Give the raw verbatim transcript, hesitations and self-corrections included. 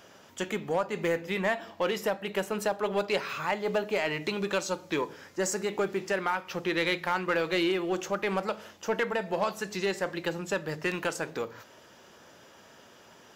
जो कि बहुत ही बेहतरीन है। और इस एप्लीकेशन से आप लोग बहुत ही हाई लेवल की एडिटिंग भी कर सकते हो, जैसे कि कोई पिक्चर में आँख छोटी रह गई, कान बड़े हो गए, ये वो छोटे मतलब छोटे बड़े बहुत से चीज़ें इस एप्लीकेशन से बेहतरीन कर सकते हो।